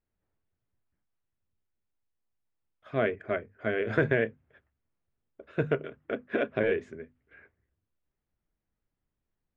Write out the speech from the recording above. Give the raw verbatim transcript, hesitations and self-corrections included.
はい、はい、はい、はい。早いですね。